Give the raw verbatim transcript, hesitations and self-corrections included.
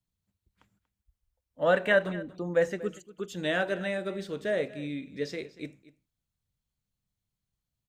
और क्या, तुम तुम वैसे कुछ कुछ नया करने का कभी सोचा है कि जैसे इत,